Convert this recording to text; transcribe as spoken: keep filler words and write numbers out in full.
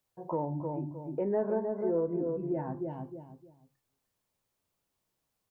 racconti e narrazioni di viaggi.